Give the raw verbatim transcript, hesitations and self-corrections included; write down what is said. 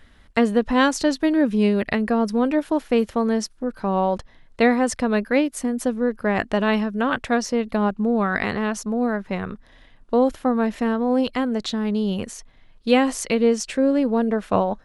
As the past has been reviewed and God's wonderful faithfulness recalled, there has come a great sense of regret that I have not trusted God more and asked more of Him, both for my family and the Chinese. Yes, it is truly wonderful